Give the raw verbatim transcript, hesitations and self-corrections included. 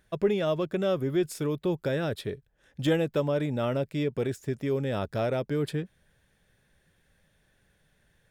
આપણી આવકના વિવિધ સ્રોતો કયા છે, જેણે તમારી નાણાકીય પરિસ્થિતિઓને આકાર આપ્યો છે?